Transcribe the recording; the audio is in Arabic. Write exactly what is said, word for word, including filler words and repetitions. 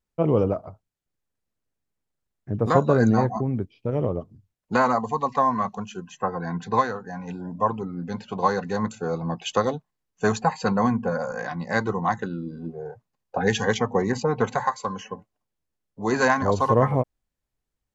بتشتغل ولا لا؟ انت لا لا تفضل ان هي يعني تكون بتشتغل ولا لا؟ لا لا بفضل طبعا ما اكونش بتشتغل، يعني بتتغير، يعني ال- برضو البنت بتتغير جامد في لما بتشتغل. فيستحسن لو انت يعني قادر ومعاك ال- تعيش عيشه كويسه ترتاح احسن من الشغل، واذا يعني هو اصرت على بصراحة